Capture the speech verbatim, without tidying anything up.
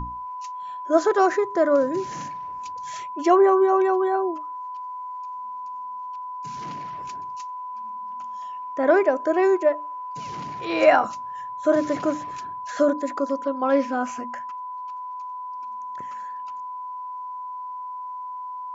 Lança dois três. Yo, yo, yo, yo, yo. Taroida, taroida. Jo. Sorry, teďko, sorry, teďko toto je malý zásek.